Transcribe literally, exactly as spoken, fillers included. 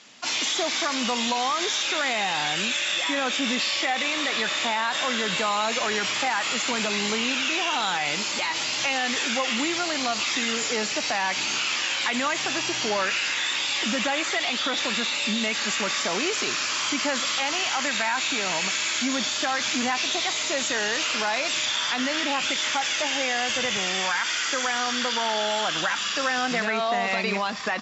So from the long strands, you know, to the shedding that your cat or your dog or your pet is going to leave behind. Yes. And what we really love, too, is the fact, I know I said this before, the Dyson and Crystal just make this look so easy. Because any other vacuum, you would start, you'd have to take a scissors, right? And then you'd have to cut the hair that had wrapped around the roll and wrapped around everything. Nobody wants that.